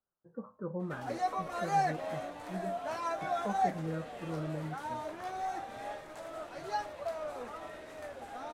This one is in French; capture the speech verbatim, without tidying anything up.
La porte romane est conservée au sud et antérieure selon le même plan.